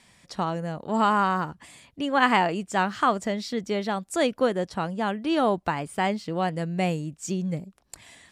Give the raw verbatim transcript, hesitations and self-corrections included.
床呢，哇！另外还有一张号称世界上最贵的床要六百三十万的美金呢。